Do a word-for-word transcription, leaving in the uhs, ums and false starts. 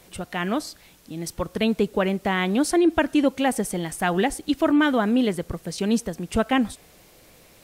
michoacanos, quienes por treinta y cuarenta años han impartido clases en las aulas y formado a miles de profesionistas michoacanos.